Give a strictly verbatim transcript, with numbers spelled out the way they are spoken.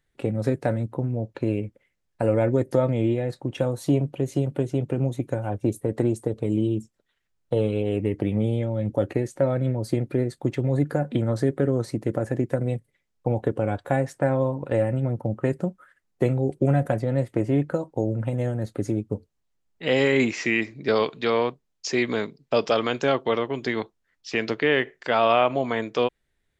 que no sé, también como que a lo largo de toda mi vida he escuchado siempre, siempre, siempre música, así esté triste, feliz, eh, deprimido, en cualquier estado de ánimo, siempre escucho música y no sé, pero si te pasa a ti también, como que para cada estado de ánimo en concreto, tengo una canción específica o un género en específico. Ey, sí, yo, yo sí, me, totalmente de acuerdo contigo. Siento que cada momento